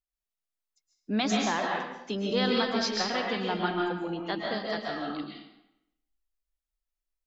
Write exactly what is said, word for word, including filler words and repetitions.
Més tard tingué el mateix càrrec en la Mancomunitat per Catalunya.